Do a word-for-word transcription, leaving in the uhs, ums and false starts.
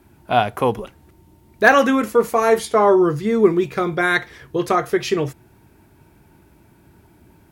uh, Koblin. That'll do it for Five Star Review. When we come back, we'll talk fictional